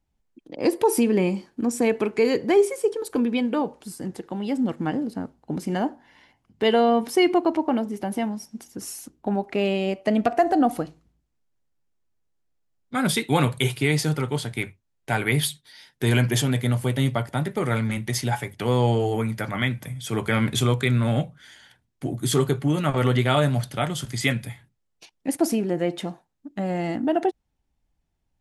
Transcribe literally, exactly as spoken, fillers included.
Es posible, no sé, porque de ahí sí seguimos conviviendo, pues, entre comillas, normal, o sea, como si nada. Pero sí, poco a poco nos distanciamos. Entonces, como que tan impactante no fue. Bueno, sí, bueno, es que esa es otra cosa que tal vez te dio la impresión de que no fue tan impactante, pero realmente sí la afectó internamente. Solo que, solo que no, pu- solo que pudo no haberlo llegado a demostrar lo suficiente. Es posible, de hecho. Eh, bueno, pues